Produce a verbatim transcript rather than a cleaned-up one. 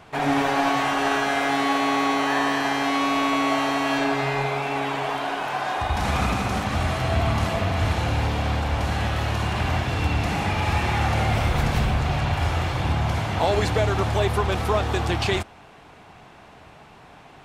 Always better to play from in front than to chase.